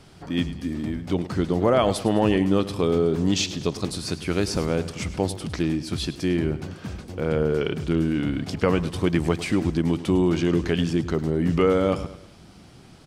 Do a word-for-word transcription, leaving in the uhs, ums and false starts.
Et, et, donc, donc voilà, en ce moment il y a une autre euh, niche qui est en train de se saturer, ça va être je pense toutes les sociétés euh, euh, de, qui permettent de trouver des voitures ou des motos géolocalisées comme Uber,